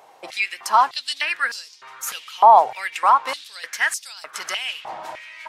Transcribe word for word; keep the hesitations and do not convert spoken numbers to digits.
make you the talk of the neighborhood. So call or drop in for a test drive today.